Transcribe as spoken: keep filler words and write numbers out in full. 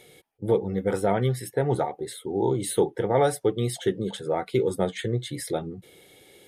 V univerzálním systému zápisu jsou trvalé spodní střední řezáky označeny číslem.